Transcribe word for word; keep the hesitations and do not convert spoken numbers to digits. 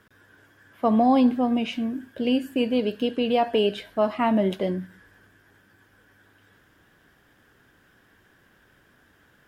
For more information, please see the Wikipedia page for Hamilton.